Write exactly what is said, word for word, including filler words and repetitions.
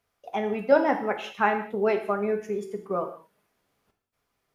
and we don't have much time to wait for new trees to grow.